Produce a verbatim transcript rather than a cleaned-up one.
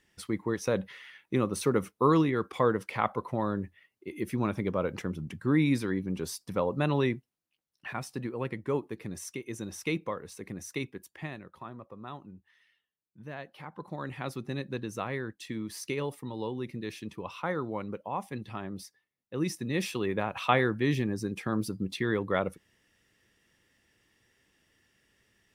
this week where it said, you know, the sort of earlier part of Capricorn, if you want to think about it in terms of degrees or even just developmentally, has to do like a goat that can escape, is an escape artist that can escape its pen or climb up a mountain. That Capricorn has within it the desire to scale from a lowly condition to a higher one, but oftentimes, at least initially, that higher vision is in terms of material gratification.